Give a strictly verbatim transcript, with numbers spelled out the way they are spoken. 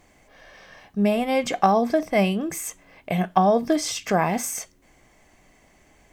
Manage all the things and all the stress